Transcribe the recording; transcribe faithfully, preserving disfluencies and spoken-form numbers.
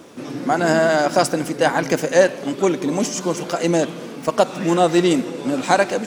معناها خاصة انفتاح على الكفاءات، نقول لك اللي مش تكون في القائمات فقط مناضلين من الحركة